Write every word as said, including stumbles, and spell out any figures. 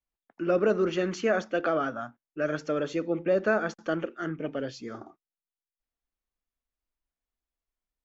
L'obra d'urgència està acabada, la restauració completa està en preparació.